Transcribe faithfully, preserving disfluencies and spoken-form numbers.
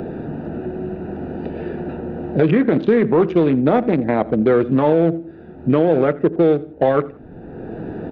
As you can see, virtually nothing happened. There is no, no electrical arc